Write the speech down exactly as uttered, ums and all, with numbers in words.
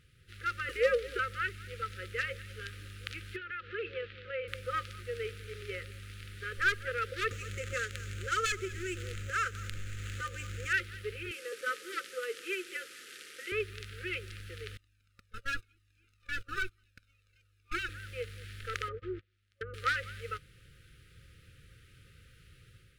Кавалер домашнего хозяйства и все рабыня в своей собственной семье. Задача рабочих сейчас наладить жизнь так, чтобы снять время, заботу о детях с плеч женщины. Продать кабалу домашнего